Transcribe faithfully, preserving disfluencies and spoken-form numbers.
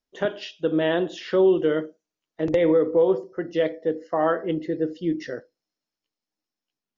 touched the man's shoulder, and they were both projected far into the future.